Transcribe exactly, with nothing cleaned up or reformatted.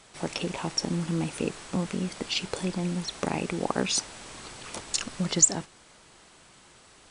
for Kate Hudson. One of my favorite movies that she played in was Bride Wars, which is a